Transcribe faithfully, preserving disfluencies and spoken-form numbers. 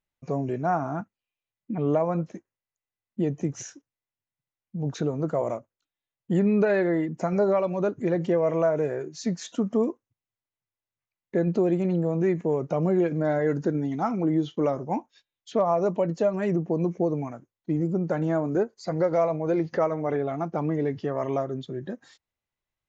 பார்த்தோம் அப்படின்னா eleventh ethics புக்ஸில் வந்து கவர் ஆகும். இந்த சங்க காலம் முதல் இலக்கிய வரலாறு சிக்ஸ்த்து டு டென்த் வரைக்கும் நீங்கள் வந்து இப்போ தமிழ் எடுத்துருந்தீங்கன்னா உங்களுக்கு யூஸ்ஃபுல்லாக இருக்கும். ஸோ அதை படித்தாங்கன்னா இதுக்கு வந்து போதுமானது. இதுக்குன்னு தனியாக வந்து சங்க காலம் முதல் இக்காலம் வரையிலான தமிழ் இலக்கிய வரலாறுன்னு சொல்லிட்டு